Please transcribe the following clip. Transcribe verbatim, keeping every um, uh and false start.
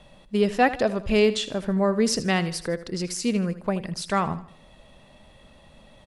The effect of a page of her more recent manuscript is exceedingly quaint and strong.